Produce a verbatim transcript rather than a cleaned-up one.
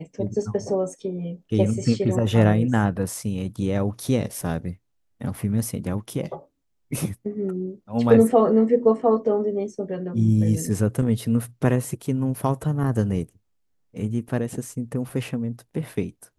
Todas as pessoas que, que Ele não tenta assistiram exagerar em Cars. nada, assim, ele é o que é, sabe? É um filme assim, ele é o que é. Uhum. Não, Tipo, não, mas fal- não ficou faltando e nem sobrando alguma coisa, isso, né? exatamente. Não, parece que não falta nada nele. Ele parece assim ter um fechamento perfeito.